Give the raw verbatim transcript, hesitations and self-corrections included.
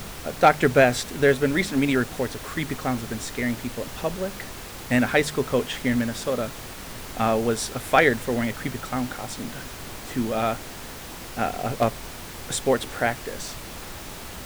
Uh, Doctor Best, there's been recent media reports of creepy clowns that have been scaring people in public, and a high school coach here in Minnesota uh, was uh, fired for wearing a creepy clown costume to uh, uh, a, a sports practice.